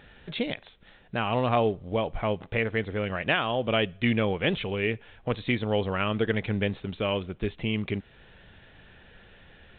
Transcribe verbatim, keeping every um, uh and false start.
a chance. Now, I don't know how well how Panther fans are feeling right now, but I do know eventually, once the season rolls around, they're going to convince themselves that this team can